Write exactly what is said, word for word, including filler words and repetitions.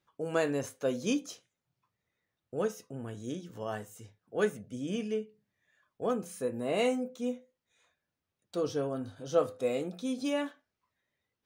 у мене стоїть ось у моїй вазі. Ось білі, он синенькі, теж он жовтенькі є.